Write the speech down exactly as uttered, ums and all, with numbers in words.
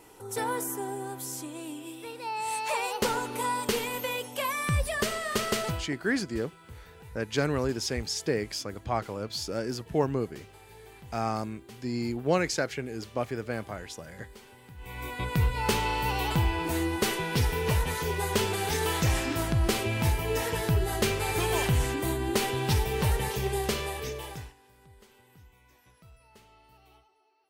어쩔 수 없이 행복하게 빌게요. She agrees with you that generally the same stakes, like Apocalypse, uh, is a poor movie. Um, the one exception is Buffy the Vampire Slayer.